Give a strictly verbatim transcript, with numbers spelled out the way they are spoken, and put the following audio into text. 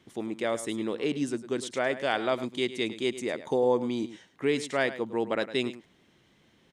for Mikel saying, you know, Eddie's a good striker. I love Nketiah. Nketiah, call me. Great striker, bro. But I think